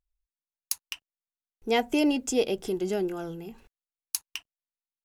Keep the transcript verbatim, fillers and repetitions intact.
Nyathi nitie e kind jonyuolne.